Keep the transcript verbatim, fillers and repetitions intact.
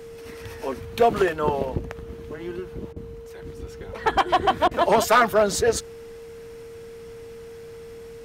or Dublin, or where do you live? San Francisco. Or San Francisco.